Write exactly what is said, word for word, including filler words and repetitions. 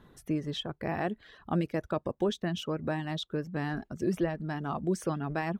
tíz is akár, amiket kap a postán sorbaállás közben, az üzletben, a buszon, a bárhol,